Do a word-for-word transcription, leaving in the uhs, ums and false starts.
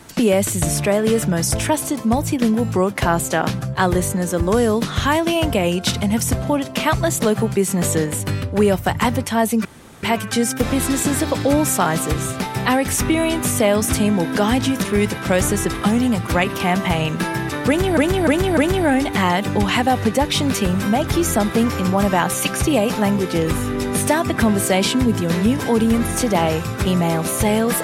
S B S is Australia's most trusted multilingual broadcaster. Our listeners are loyal, highly engaged and have supported countless local businesses. We offer advertising packages for businesses of all sizes. Our experienced sales team will guide you through the process of owning a great campaign. Bring your, bring your, bring your, bring your own ad or have our production team make you something in one of our sixty-eight languages. Start the conversation with your new audience today. Email sales